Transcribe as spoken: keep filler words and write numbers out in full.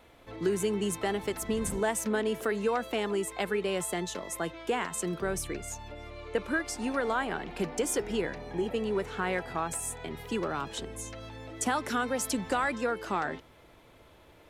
Losing these benefits means less money for your family's everyday essentials like gas and groceries. The perks you rely on could disappear, leaving you with higher costs and fewer options. Tell Congress to guard your card.